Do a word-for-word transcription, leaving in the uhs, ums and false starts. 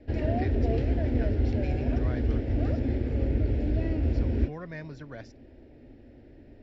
fifteen, driver. So Florida man was arrested.